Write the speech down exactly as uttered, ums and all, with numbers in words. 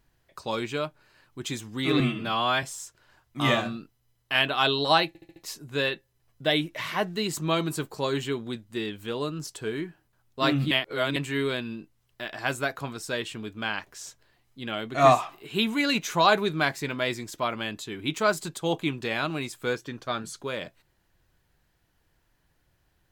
closure, which is really mm. nice. Yeah. Um, and I liked that they had these moments of closure with the villains too. Like mm. yeah, Andrew and uh, has that conversation with Max, you know, because oh. he really tried with Max in Amazing Spider-Man two. He tries to talk him down when he's first in Times Square.